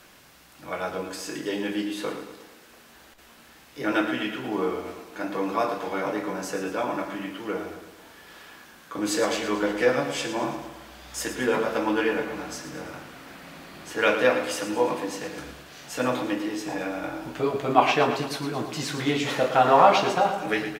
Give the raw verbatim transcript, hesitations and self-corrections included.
Voilà, donc il y a une vie du sol. Et on n'a plus du tout, euh, quand on gratte pour regarder comment c'est dedans, on n'a plus du tout, la... comme c'est argilo-calcaire chez moi, c'est plus de la pâte à modeler là qu'on a, c'est la... la terre qui s'embaume, enfin, c'est notre métier. Euh... On, peut, on peut marcher en petit, sou... en petit soulier juste après un orage, c'est ça? Oui.